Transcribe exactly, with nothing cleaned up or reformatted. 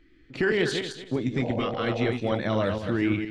Curious what you think about I G F one L R three